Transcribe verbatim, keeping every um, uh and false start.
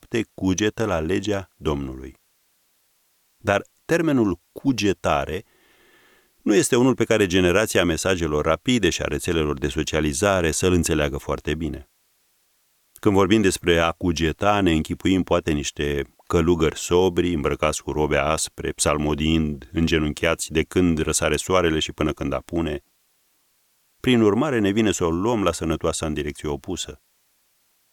șapte cugetă la legea Domnului. Dar termenul cugetare nu este unul pe care generația mesajelor rapide și a rețelelor de socializare să-l înțeleagă foarte bine. Când vorbim despre a cugeta, ne închipuim poate niște călugări sobri, îmbrăcați cu robe aspre, psalmodiind, îngenunchiați de când răsare soarele și până când apune. Prin urmare, ne vine să o luăm la sănătoasa în direcție opusă.